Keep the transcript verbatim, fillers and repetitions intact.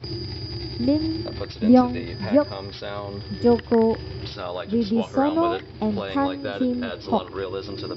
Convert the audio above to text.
Lim Byung-hyuk, Joko Wibisono, and Tan Kim Hock.